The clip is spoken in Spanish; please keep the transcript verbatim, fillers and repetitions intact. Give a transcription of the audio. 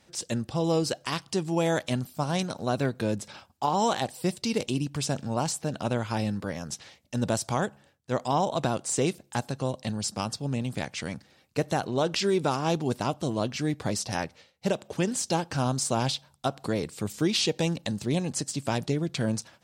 and polos, activewear, and fine leather goods, all at fifty to eighty percent less than other high-end brands. And the best part? They're all about safe, ethical, and responsible manufacturing. Get that luxury vibe without the luxury price tag. Hit up quince.com slash upgrade for free shipping and three sixty-five day returns